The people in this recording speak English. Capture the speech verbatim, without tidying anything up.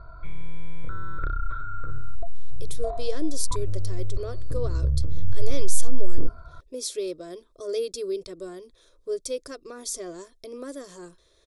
It will be understood that I do not go out, and then someone, Miss Raeburn or Lady Winterbourne, will take up Marcella and mother her.